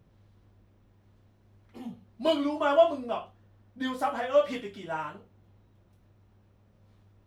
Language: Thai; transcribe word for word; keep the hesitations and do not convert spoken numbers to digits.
มึงรู้ไหมว่ามึงแบบดิวซัพพลายเออร์ผิดไปกี่ล้าน